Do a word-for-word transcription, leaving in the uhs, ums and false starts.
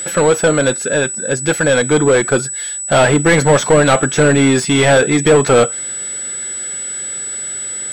different with him, and it's it's, it's different in a good way because uh, he brings more scoring opportunities. He has he's be able to